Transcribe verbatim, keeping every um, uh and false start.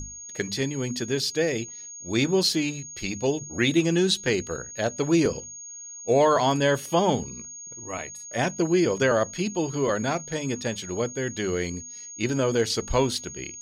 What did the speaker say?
Continuing to this day, we will see people reading a newspaper at the wheel or on their phone. Right. At the wheel. There are people who are not paying attention to what they're doing, even though they're supposed to be.